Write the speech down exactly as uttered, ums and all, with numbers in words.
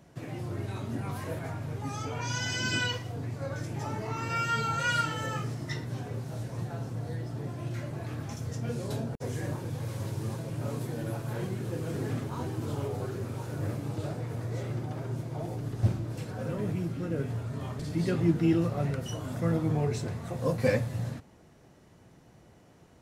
V W Beetle on the front of a motorcycle. Okay.